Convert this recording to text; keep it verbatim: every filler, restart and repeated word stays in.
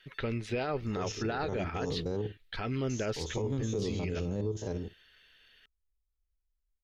Konserven auf Lager hat, kann man das kompensieren.